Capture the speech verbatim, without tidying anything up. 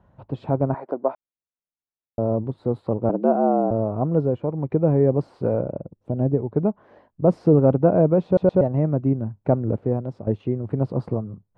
ما رُحتش حاجة ناحية البحر. آآ بُص يا اسطى الغردقة عاملة زي شرم كده، هي بس آه، فنادق وكده. بس الغردقة يا باشا يعني هي مدينة كاملة فيها ناس عايشين، وفي ناس أصلًا